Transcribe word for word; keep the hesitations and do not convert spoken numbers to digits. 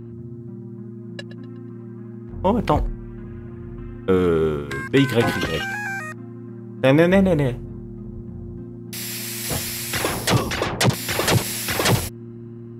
Oh, attends. Euh... B Y Y. Nananana.